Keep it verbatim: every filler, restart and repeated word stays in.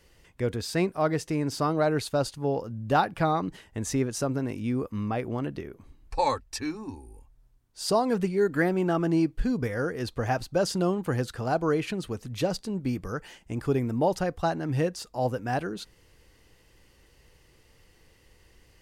Go to Saint Augustine Songwriters Festival dot com and see if it's something that you might want to do. Part two. Song of the Year Grammy nominee Pooh Bear is perhaps best known for his collaborations with Justin Bieber, including the multi-platinum hits All That Matters,